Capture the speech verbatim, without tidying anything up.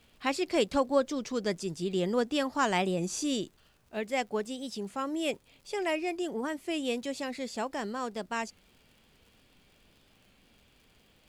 还是可以透过住处的紧急联络电话来联系。而在国际疫情方面，向来认定武汉肺炎就像是小感冒的巴西